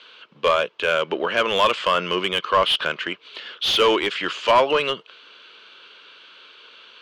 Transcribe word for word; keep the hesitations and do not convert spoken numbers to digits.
but uh, but we're having a lot of fun moving across country. So if you're following